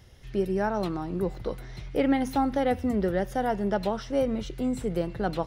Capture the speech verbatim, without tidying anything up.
bir yaralanan yoxdur. Ermənistan tərəfinin dövlət sərhədində baş vermiş insidentlə bağlı